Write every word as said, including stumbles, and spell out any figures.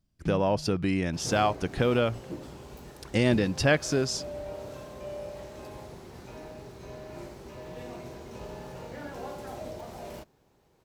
They'll also be in South Dakota and in Texas.